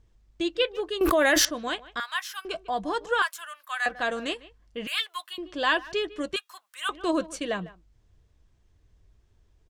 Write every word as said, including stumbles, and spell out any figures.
Ticket booking করার সময় আমার সঙ্গে অভদ্র আচরণ করার কারণে রেল বুকিং ক্লার্কটির প্রতি খুব বিরক্ত হচ্ছিলাম।